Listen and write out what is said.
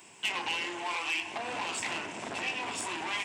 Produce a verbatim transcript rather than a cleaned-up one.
Arguably one of the oldest continuously